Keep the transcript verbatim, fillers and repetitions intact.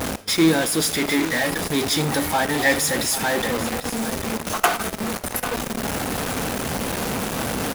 She also stated that reaching the final had satisfied her.